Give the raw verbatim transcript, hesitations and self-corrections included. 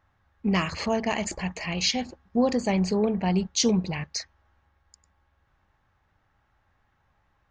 Nachfolger als Parteichef wurde sein Sohn Walid Dschumblat.